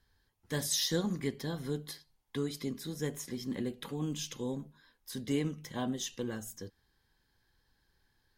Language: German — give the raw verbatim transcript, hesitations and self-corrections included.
Das Schirmgitter wird durch den zusätzlichen Elektronenstrom zudem thermisch belastet.